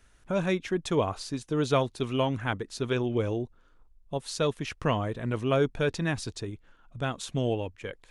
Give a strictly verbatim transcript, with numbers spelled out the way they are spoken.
Her hatred to us is the result of long habits of ill will, of selfish pride, and of low pertinacity about small objects.